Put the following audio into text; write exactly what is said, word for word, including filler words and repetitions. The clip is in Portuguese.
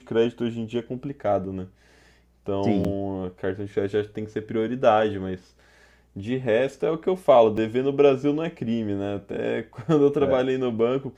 crédito hoje em dia é complicado, né? Então, Sim. cartão de crédito já tem que ser prioridade, mas de resto é o que eu falo, dever no Brasil não é crime, né? Até quando eu trabalhei é. no banco,